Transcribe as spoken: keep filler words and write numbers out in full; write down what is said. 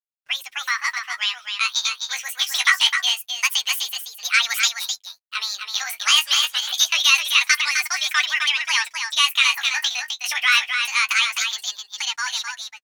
raise the profile of the program. Uh, and, and what's, what's interesting about that is, is let's say this is the season, the Iowa State, Iowa State game. I mean, I mean, it was last minute. You know, you guys, you guys popped up on the supposed to be a card, weren't there in the playoffs. You guys kind of okay, we'll take the, take the short drive, drive uh, to Iowa State and, and, and play that ball game, ball game, but